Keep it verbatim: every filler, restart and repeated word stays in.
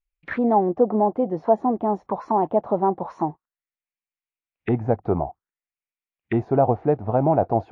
prix n'ont augmenté de soixante-quinze pour cent à quatre-vingts pour cent. Exactement. Et cela reflète vraiment la tension